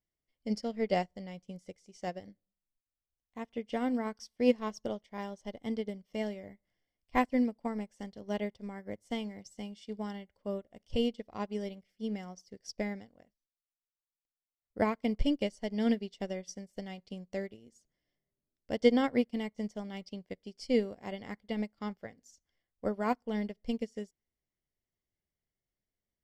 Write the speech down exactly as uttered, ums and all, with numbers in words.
until her death in nineteen sixty-seven. After John Rock's free hospital trials had ended in failure, Catherine McCormick sent a letter to Margaret Sanger saying she wanted, quote, a cage of ovulating females to experiment with. Rock and Pincus had known of each other since the nineteen thirties, but did not reconnect until nineteen fifty-two at an academic conference, where Rock learned of Pincus's